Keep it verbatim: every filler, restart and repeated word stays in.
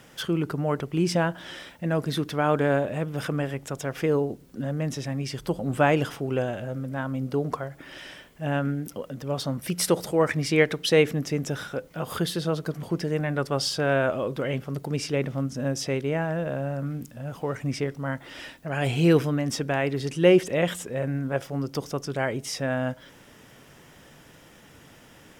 Schuwelijke moord op Lisa. En ook in Zoeterwoude hebben we gemerkt dat er veel uh, mensen zijn die zich toch onveilig voelen, uh, met name in het donker. Um, er was een fietstocht georganiseerd op zevenentwintig augustus, als ik het me goed herinner. En dat was uh, ook door een van de commissieleden van het uh, C D A uh, uh, georganiseerd. Maar er waren heel veel mensen bij, dus het leeft echt. En wij vonden toch dat we daar iets... Uh,